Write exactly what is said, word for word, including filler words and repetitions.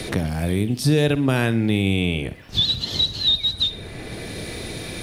Karin Germani.